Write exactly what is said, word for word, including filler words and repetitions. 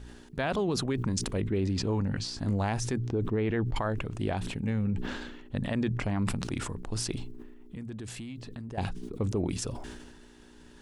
Battle was witnessed by Gracie's owners and lasted the greater part of the afternoon and ended triumphantly for Pussy in the defeat and death of the weasel.